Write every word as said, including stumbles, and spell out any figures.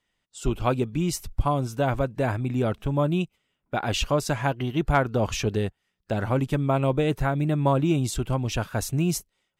سودهای بیست، پانزده و ده میلیارد تومانی به اشخاص حقیقی پرداخت شده، در حالی که منابع تأمین مالی این سودها مشخص نیست